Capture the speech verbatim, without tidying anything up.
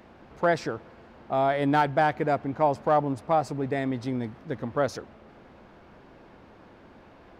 pressure uh, and not back it up and cause problems, possibly damaging the, the compressor.